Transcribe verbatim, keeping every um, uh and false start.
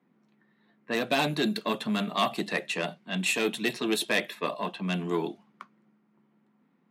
They abandoned Ottoman architecture and showed little respect for Ottoman rule.